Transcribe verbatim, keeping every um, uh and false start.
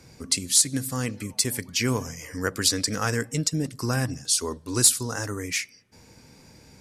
Motif signified beatific joy, representing either intimate gladness or blissful adoration.